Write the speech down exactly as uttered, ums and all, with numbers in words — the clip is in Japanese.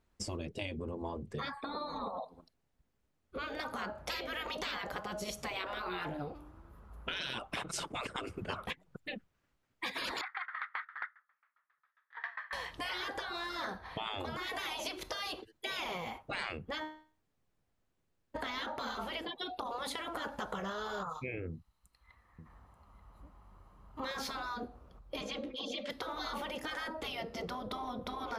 それテーブルマウンテン。あと、うんなんかテーブルみたいな形した山があるの。ああ、そうなんだ。で、あとは、この間エジプト行って、うんなんかやっぱアフリカちょっと面白かったから、うん。まあそのエジプ、エジプトもアフリカだって言ってどう、どう、どうな